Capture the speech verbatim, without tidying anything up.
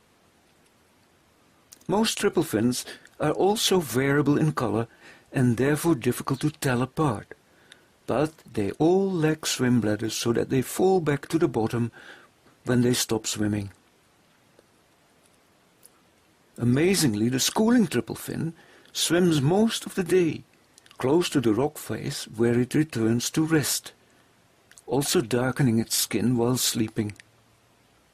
Most triple fins are also variable in color and therefore difficult to tell apart, but they all lack swim bladders so that they fall back to the bottom when they stop swimming. Amazingly, the schooling triple fin swims most of the day, close to the rock face where it returns to rest, also darkening its skin while sleeping.